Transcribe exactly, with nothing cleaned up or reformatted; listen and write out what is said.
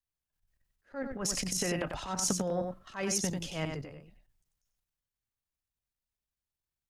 Kurt was considered a possible Heisman candidate.